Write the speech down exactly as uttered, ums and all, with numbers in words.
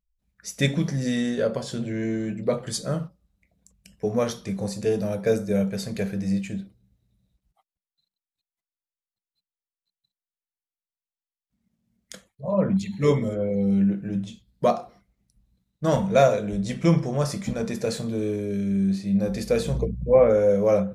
Si t'écoutes les- à partir du, du bac plus un, pour moi, t'es considéré dans la case de la personne qui a fait des études. Non, le diplôme, euh, le, le di- bah, non, là, le diplôme pour moi, c'est qu'une attestation de, c'est une attestation comme quoi, euh, voilà.